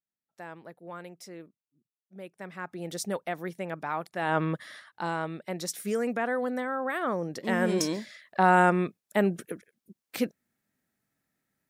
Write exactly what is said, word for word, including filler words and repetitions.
them, like wanting to make them happy and just know everything about them, um, and just feeling better when they're around. Mm-hmm. And um, and could,